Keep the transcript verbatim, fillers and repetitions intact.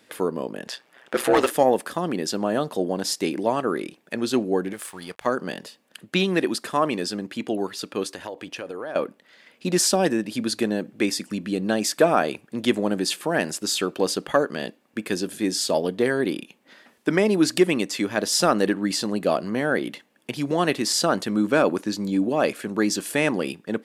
for a moment. Before the fall of communism, my uncle won a state lottery and was awarded a free apartment. Being that it was communism and people were supposed to help each other out, he decided that he was going to basically be a nice guy and give one of his friends the surplus apartment because of his solidarity. The man he was giving it to had a son that had recently gotten married, and he wanted his son to move out with his new wife and raise a family in a